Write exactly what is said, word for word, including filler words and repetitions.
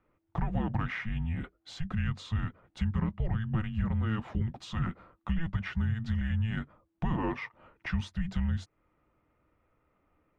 кровообращение, секреция, температура и барьерная функция, клеточное деление, pH, чувствительность.